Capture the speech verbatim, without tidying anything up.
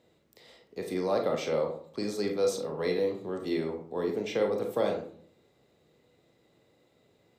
If you like our show, please leave us a rating, review, or even share with a friend.